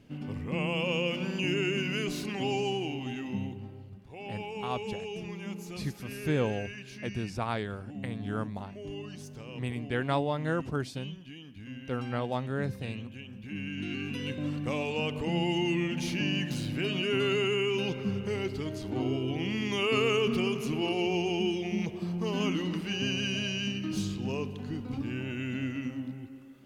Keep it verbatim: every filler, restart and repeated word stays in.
an object to fulfill a desire in your mind. Meaning they're no longer a person, they're no longer a thing. Колокольчик звенел, этот звон, этот звон, о любви сладко пел.